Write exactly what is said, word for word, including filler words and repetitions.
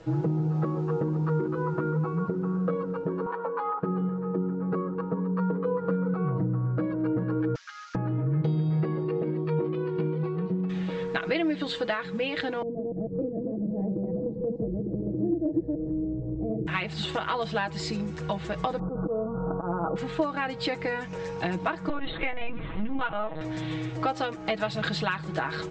Nou, Willem heeft ons vandaag meegenomen. Hij heeft ons van alles laten zien. Over over voorraden checken, uh, barcode scanning, noem maar op. Kortom, het was een geslaagde dag.